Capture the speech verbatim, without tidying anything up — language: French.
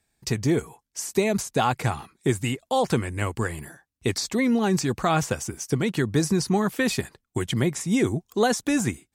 To do, Stamps dot com is the ultimate no-brainer. It streamlines your processes to make your business more efficient, which makes you less busy.